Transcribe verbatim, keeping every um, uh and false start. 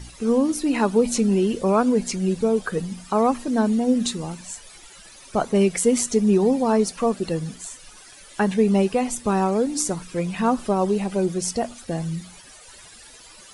The rules we have wittingly or unwittingly broken are often unknown to us, but they exist in the all-wise providence, and we may guess by our own suffering how far we have overstepped them.